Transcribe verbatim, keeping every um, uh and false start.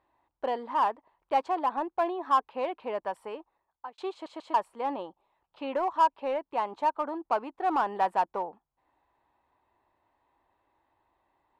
प्रल्हाद त्याच्या लहानपणी हा खेळ खेळत असे अशी शिक्षा असल्याने खिडो हा खेळ त्यांच्याकडून पवित्र मानला जातो.